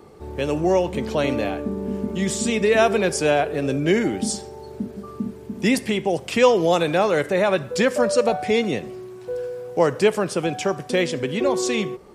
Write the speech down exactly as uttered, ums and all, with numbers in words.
And the world can claim that. You see the evidence of that in the news. These people kill one another if they have a difference of opinion or a difference of interpretation. But you don't see